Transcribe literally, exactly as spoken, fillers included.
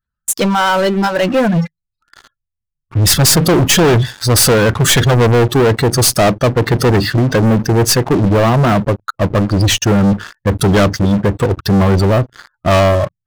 s těma lidma v regionech? My jsme se to učili, zase jako všechno ve Voltu, jak je to startup, jak je to rychlý, tak my ty věci jako uděláme a pak, a pak zjišťujeme, jak to dělat líp, jak to optimalizovat. A